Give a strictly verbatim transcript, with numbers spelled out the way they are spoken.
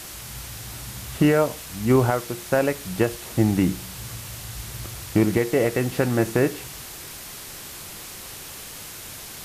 Here you have to select just Hindi. You will get a attention message.